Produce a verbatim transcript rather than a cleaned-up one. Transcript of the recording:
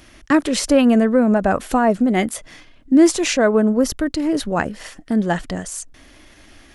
After staying in the room about five minutes, Mister Sherwin whispered to his wife and left us.